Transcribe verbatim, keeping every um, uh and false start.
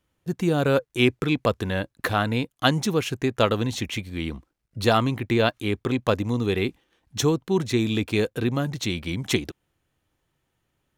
രണ്ടായിരത്തിയാറ് ഏപ്രിൽ പത്തിന് ഖാനെ അഞ്ച് വർഷത്തെ തടവിന് ശിക്ഷിക്കുകയും ജാമ്യം കിട്ടിയ ഏപ്രിൽ പതിമൂന്ന് വരെ ജോധ്പൂർ ജയിലിലേക്ക് റിമാൻഡ് ചെയ്യുകയും ചെയ്തു.